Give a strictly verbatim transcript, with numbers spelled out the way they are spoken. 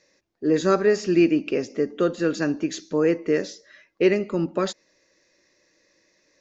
Les obres líriques de tots els antics poetes eren compostes per a cant.